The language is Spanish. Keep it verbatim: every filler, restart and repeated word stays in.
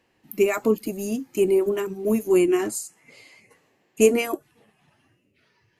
de Apple T V tiene unas muy buenas. Tiene